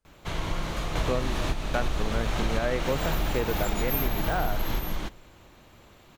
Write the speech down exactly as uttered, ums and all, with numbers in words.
Son tanto una infinidad de cosas, pero también limitadas.